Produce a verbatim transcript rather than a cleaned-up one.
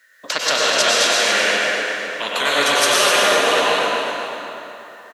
타짜 타짜 어, 그래가지고